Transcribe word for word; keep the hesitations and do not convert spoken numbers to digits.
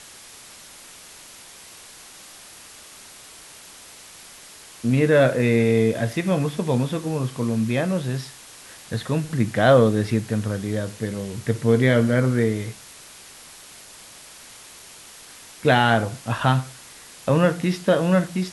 Mira, eh, así famoso, famoso como los colombianos es, es complicado decirte en realidad, pero te podría hablar de, claro, ajá, a un artista, un artista.